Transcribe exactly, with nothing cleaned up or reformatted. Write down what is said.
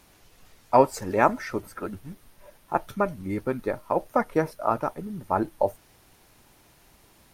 Aus Lärmschutzgründen hat man neben der Hauptverkehrsader einen Wall aufgestellt.